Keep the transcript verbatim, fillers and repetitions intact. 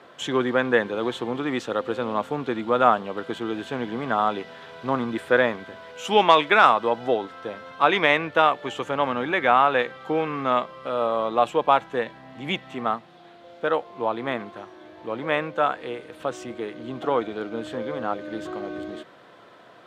psicodipendente da questo punto di vista rappresenta una fonte di guadagno per queste organizzazioni criminali non indifferente. Suo malgrado a volte alimenta questo fenomeno illegale con eh, la sua parte di vittima, però lo alimenta, lo alimenta e fa sì che gli introiti delle organizzazioni criminali crescano a dismisura.